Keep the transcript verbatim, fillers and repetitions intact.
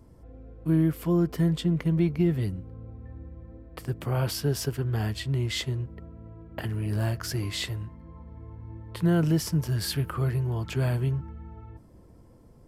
where your full attention can be given to the process of imagination and relaxation. Do not listen to this recording while driving